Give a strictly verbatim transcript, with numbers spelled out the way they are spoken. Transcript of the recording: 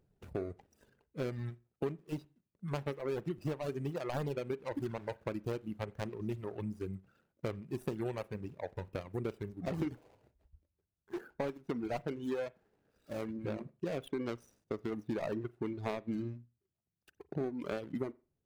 So. Ähm, und ich mache das aber ja glücklicherweise nicht alleine, damit auch jemand noch Qualität liefern kann und nicht nur Unsinn. Ähm, ist der Jonas nämlich auch noch da. Wunderschön gut. Also, heute zum Lachen hier. Ähm, ja. ja, schön, dass, dass wir uns wieder eingefunden haben, um äh, über